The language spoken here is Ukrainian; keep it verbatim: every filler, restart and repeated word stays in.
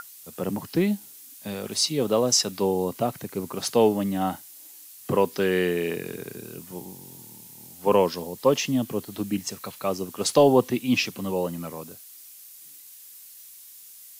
перемогти, Росія вдалася до тактики використовування проти ворожого оточення, проти тубільців Кавказу, використовувати інші поневолені народи.